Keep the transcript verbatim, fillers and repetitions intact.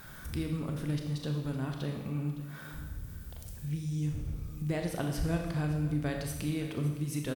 geben und vielleicht nicht darüber nachdenken, wie, wer das alles hören kann, wie weit das geht und wie sie das